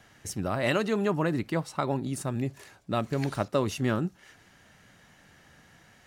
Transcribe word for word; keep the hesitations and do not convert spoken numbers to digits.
있습니다. 에너지 음료 보내드릴게요. 사공이삼 님 남편분 갔다 오시면